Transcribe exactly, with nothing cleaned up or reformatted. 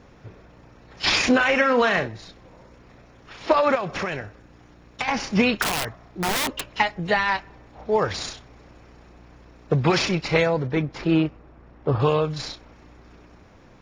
Snyder lens, photo printer, S D card. Look at that horse. The bushy tail, the big teeth, the hooves.